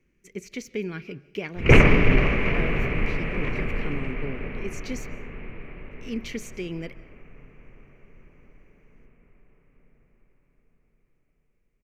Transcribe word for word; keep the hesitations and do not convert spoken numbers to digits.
It's just been like a galaxy of people have come on board. It's just interesting that